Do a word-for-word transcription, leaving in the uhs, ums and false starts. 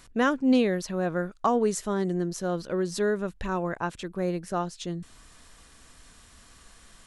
Mountaineers, however, always find in themselves a reserve of power after great exhaustion.